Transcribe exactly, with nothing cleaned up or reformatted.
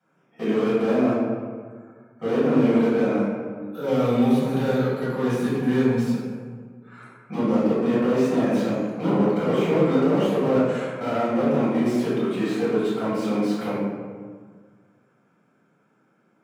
Эвредена? Поэтому Эвредена? Э, ну, смотря к какой степени верности. Ну да, тут не поясняется. Ну вот, короче, вот для того, чтобы э, в этом институте исследовательском